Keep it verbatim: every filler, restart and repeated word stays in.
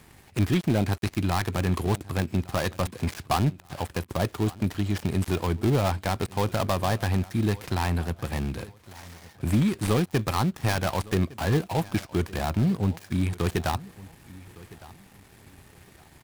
In Griechenland hat sich die Lage bei den Großbränden zwar etwas entspannt, auf der zweitgrößten griechischen Insel Euböa gab es heute aber weiterhin viele kleinere Brände. Wie solche Brandherde aus dem All aufgespürt werden und wie solche Daten